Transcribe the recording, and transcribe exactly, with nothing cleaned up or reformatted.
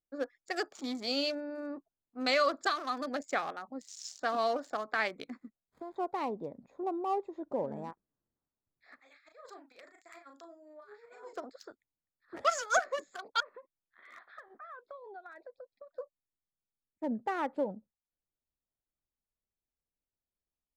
就是这个体型没有蟑螂那么小，然后稍稍大一点，稍稍大一点。除了猫就是狗了呀。嗯、哎呀，还有种别的家养动物啊，还有一种就是不是什么很大众的啦，就就就就很大众。